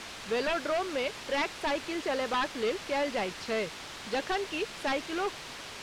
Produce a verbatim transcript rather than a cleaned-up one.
velodrome में track cycle चलेबाक लेल कयल जाइत छै, जखन कि साइकिलो